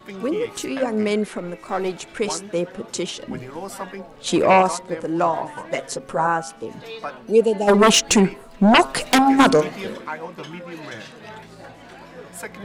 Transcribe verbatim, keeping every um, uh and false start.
When the two young men from the college pressed their petition, she asked with a laugh that surprised them whether they wished to mock and muddle her.